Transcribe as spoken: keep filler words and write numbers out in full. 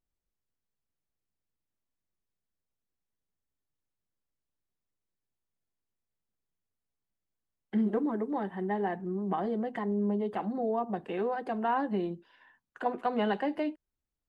Ừ, đúng rồi đúng rồi, thành ra là bởi vì mấy canh mà cho chồng mua á, mà kiểu ở trong đó thì công công nhận là cái cái